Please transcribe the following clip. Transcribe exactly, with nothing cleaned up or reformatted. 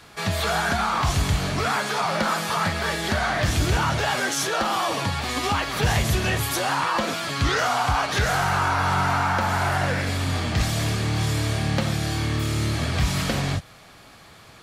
I'll never show my face in this town again.